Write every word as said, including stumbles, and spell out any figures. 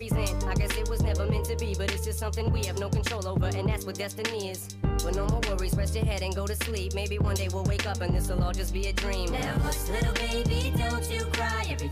reason. I guess it was never meant to be, but it's just something we have no control over, and that's what destiny is. But no more worries, rest your head and go to sleep. Maybe one day we'll wake up and this'll all just be a dream. Now hush, little baby, don't you cry. Every